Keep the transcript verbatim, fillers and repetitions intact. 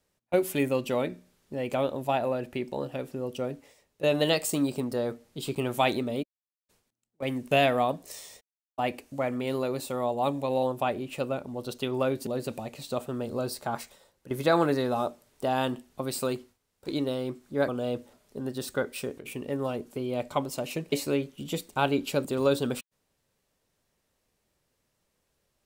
Hopefully they'll join. There you go, invite a load of people and hopefully they'll join. But then the next thing you can do is you can invite your mates when they're on. Like when me and Lewis are all on, we'll all invite each other and we'll just do loads and loads of biker stuff and make loads of cash. But if you don't want to do that, then obviously put your name, your actual name in the description, in like the uh, comment section. Basically, you just add each other, do loads of missions.